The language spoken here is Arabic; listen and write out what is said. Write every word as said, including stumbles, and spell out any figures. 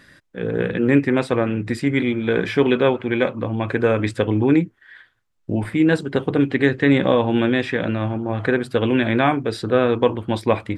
آه، ان انت مثلا تسيبي الشغل ده وتقولي لا ده هما كده بيستغلوني. وفي ناس بتاخدها من اتجاه تاني، اه هم ماشي، انا هم كده بيستغلوني اي نعم، بس ده برضه في مصلحتي.